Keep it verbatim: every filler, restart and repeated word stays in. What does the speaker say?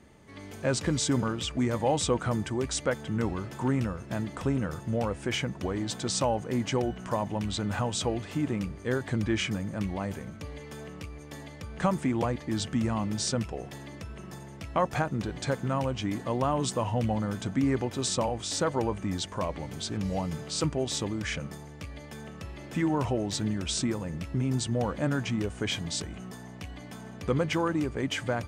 As consumers, we have also come to expect newer, greener, and cleaner, more efficient ways to solve age-old problems in household heating, air conditioning, and lighting. Comfy Light is beyond simple. Our patented technology allows the homeowner to be able to solve several of these problems in one simple solution. Fewer holes in your ceiling means more energy efficiency. The majority of H V A C